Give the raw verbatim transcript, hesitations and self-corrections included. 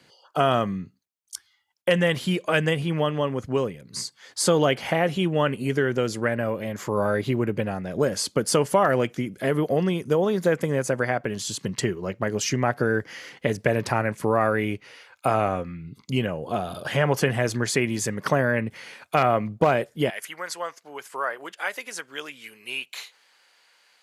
Um, and then he and then he won one with Williams. So like, had he won either of those, Renault and Ferrari, he would have been on that list. But so far, like the every only the only thing that's ever happened has just been two. Like Michael Schumacher has Benetton and Ferrari. Um, you know, uh, Hamilton has Mercedes and McLaren. Um, but yeah, if he wins one with Ferrari, which I think is a really unique